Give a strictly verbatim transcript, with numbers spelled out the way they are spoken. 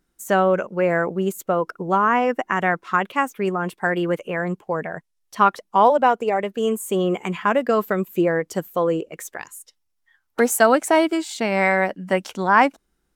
episode where we spoke live at our podcast relaunch party with Aaron Porter, talked all about the art of being seen and how to go from fear to fully expressed. We're so excited to share the live